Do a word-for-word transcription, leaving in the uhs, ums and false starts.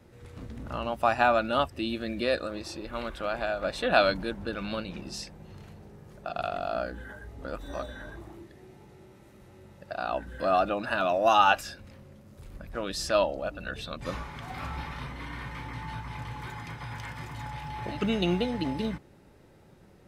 I don't know if I have enough to even get. Let me see. How much do I have? I should have a good bit of monies. Uh, where the fuck? Oh, well, I don't have a lot. I could always sell a weapon or something. Ding ding ding ding ding.